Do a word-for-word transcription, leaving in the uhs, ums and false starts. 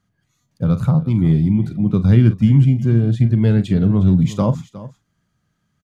Ja, dat gaat niet meer. Je moet, moet dat hele team zien te, zien te managen en ook nog heel die staf.